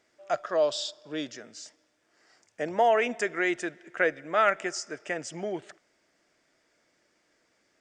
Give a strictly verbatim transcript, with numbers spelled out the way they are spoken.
across regions, and more integrated credit markets that can smooth